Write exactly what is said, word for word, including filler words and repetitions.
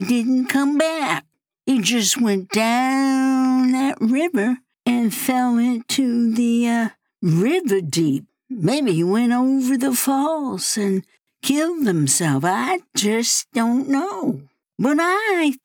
didn't come back. It just went down that river and fell into the uh, river deep. Maybe he went over the falls and killed himself. I just don't know. But I